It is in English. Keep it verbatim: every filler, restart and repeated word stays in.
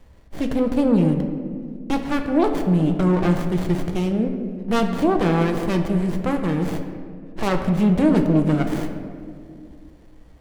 He continued, "It hath reached me, O auspicious king, that Judah said to his brothers, How could you do with me thus?